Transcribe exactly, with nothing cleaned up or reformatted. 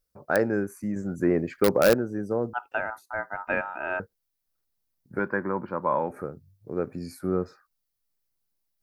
eine Season sehen. Ich glaube, eine Saison wird er, glaube ich, aber aufhören. Oder wie siehst du das?